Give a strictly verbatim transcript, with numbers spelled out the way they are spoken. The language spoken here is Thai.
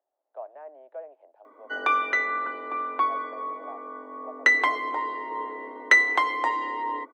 ก่อนหน้านี้ก็ยังเห็นทำตัว